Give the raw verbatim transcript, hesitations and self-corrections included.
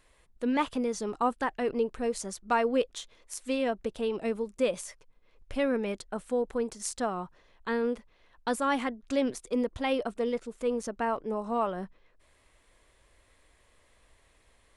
The mechanism of that opening process by which sphere became oval disc, pyramid a four-pointed star, and, as I had glimpsed in the play of the little things about Norhala,